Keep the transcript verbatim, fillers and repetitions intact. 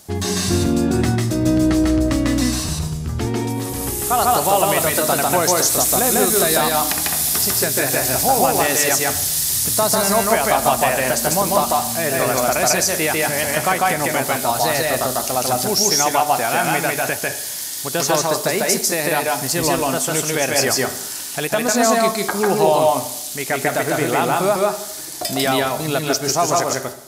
Kalat on valmiit, otetaan ne pois tuosta levyltä ja sitten tehdään hollandeesia. Tämä on sellainen nopea tapa tehdä tästä monta erilaista reseptiä. Ehkä kaikkein nopeinta on se, että otatte tällaisen pussin, avaatte ja lämmitätte. Mutta jos haluatte sitä itse tehdä, niin silloin tässä on yksi versio. Eli tämmöiseen onkin kulhoon, mikä pitää hyvin lämpöä. Ja millä pystyy savuseko